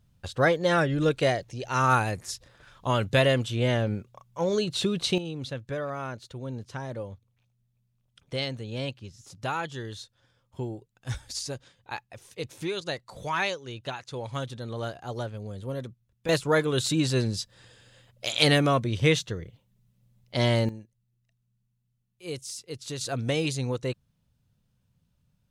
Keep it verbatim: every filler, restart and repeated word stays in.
Right now, you look at the odds on BetMGM, only two teams have better odds to win the title than the Yankees. It's the Dodgers, who it feels like quietly got to one hundred eleven wins, one of the best regular seasons in M L B history. And it's it's just amazing what they